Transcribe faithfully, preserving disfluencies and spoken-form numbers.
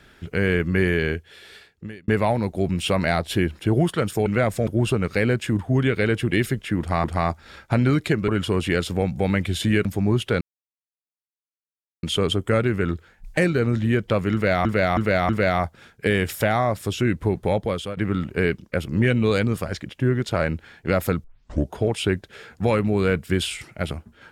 øh, med, med, med Wagner-gruppen, som er til, til Ruslands for enhver form. Russerne relativt hurtigt og relativt effektivt har, har, har nedkæmpet det, så at sige, altså hvor, hvor man kan sige, at den får modstand, så, så gør det vel alt andet lige, at der vil være, vil være, vil være, vil være øh, færre forsøg på, på oprør, så er det vel øh, altså mere end noget andet faktisk et styrketegn, i hvert fald på kort sigt. Hvorimod, at hvis, altså,